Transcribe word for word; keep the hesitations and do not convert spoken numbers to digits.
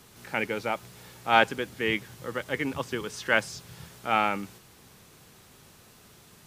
kind of goes up. Uh, it's a bit vague, or I can also do it with stress. Um,